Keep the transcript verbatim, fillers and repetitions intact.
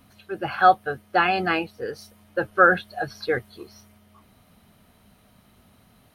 for the health of Dionysius the First of Syracuse.